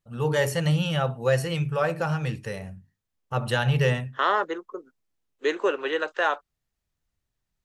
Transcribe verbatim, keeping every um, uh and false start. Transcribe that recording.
लोग ऐसे नहीं हैं, अब वैसे एम्प्लॉय कहाँ मिलते हैं, आप जान ही रहे हैं। हाँ बिल्कुल। बिल्कुल मुझे लगता है